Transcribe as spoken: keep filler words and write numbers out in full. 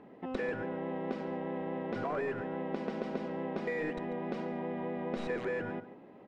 ten, nine, eight, seven,